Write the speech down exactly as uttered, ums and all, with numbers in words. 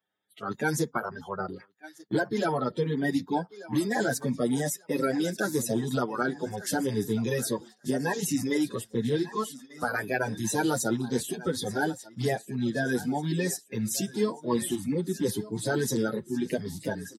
nuestro alcance para mejorarla. LAPI Laboratorio Médico brinda a las compañías herramientas de salud laboral como exámenes de ingreso y análisis médicos periódicos para garantizar la salud de su personal vía unidades móviles en sitio o en sus múltiples sucursales en la República Mexicana.